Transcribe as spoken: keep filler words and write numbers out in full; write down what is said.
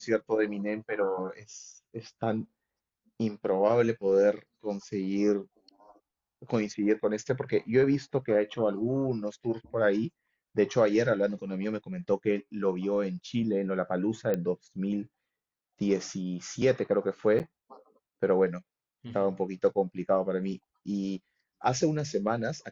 concierto de Eminem, pero es, es tan improbable poder conseguir coincidir con este, porque yo he visto que ha hecho algunos tours por ahí. De hecho, ayer hablando con un amigo me comentó que lo vio en Chile, en Lollapalooza, en dos mil diecisiete creo que fue, pero bueno, estaba un poquito complicado para mí. Y hace unas semanas